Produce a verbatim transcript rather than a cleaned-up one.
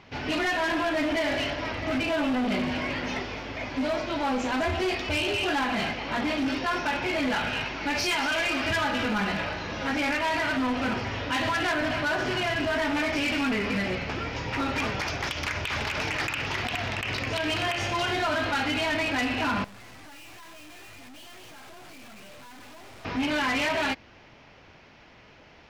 ഇവിടെ കാണുമ്പോൾ രണ്ട് കുട്ടികളുണ്ടല്ലേ, those two boys, അവർക്ക് പെയിൻഫുൾ ആണ്, അത് നിൽക്കാൻ പറ്റുന്നില്ല. പക്ഷെ അവരുടെ ഉത്തരവാദിത്വമാണ്, അത് ഇറങ്ങാതെ അവർ നോക്കണം. അതുകൊണ്ട് അവർ ഫസ്റ്റ് ഇയറിലൂടെ അങ്ങനെ ചെയ്തുകൊണ്ടിരിക്കുന്നത്. നിങ്ങളുടെ സ്കൂളിൽ ഒരു പദ്ധതിയാണ് കളിക്കാം, നിങ്ങൾ അറിയാതെ